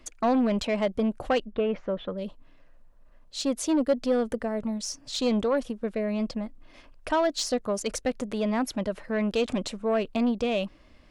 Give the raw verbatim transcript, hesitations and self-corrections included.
own winter had been quite gay socially. She had seen a good deal of the Gardners. She and Dorothy were very intimate. College circles expected the announcement of her engagement to Roy any day.